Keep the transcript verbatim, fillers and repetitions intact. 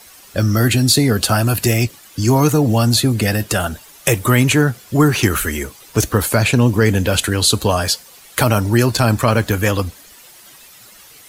Emergency or time of day, you're the ones who get it done. At Grainger, we're here for you with professional-grade industrial supplies. Count on real-time product availability.